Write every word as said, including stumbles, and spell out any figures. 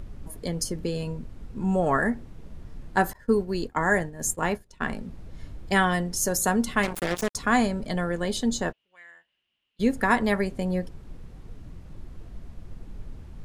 into being more of who we are in this lifetime. And so sometimes there's a time in a relationship where you've gotten everything you